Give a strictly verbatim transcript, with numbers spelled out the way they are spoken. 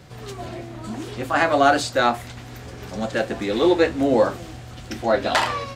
If I have a lot of stuff, I want that to be a little bit more before I dump it.